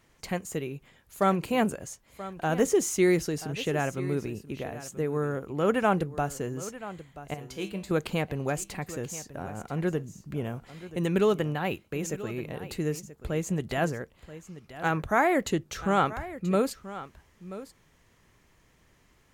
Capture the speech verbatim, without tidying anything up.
tent city from Kansas. From Kansas. Uh, this is seriously some uh, shit out of a movie, you guys. They were loaded onto buses and taken to a camp in West Texas, uh, under the, you know, in the middle of the night, basically, uh, to this place in the desert. Um, prior to Trump, most... Most